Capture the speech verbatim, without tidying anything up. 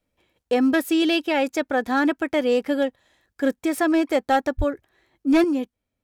എംബസിയിലേക്ക് അയച്ച പ്രധാനപ്പെട്ട രേഖകൾ കൃത്യസമയത്ത് എത്താത്തപ്പോൾ ഞാൻ ഞെട്ടി.